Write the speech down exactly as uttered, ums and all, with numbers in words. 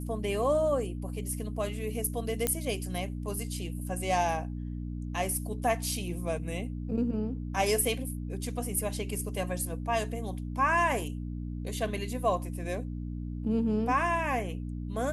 responder oi, porque diz que não pode responder desse jeito, né? Positivo, fazer a, a escutativa, né? Uhum. Aí eu sempre, eu, tipo assim, se eu achei que escutei a voz do meu pai, eu pergunto, pai, eu chamo ele de volta, entendeu? Uhum. Pai, mãe.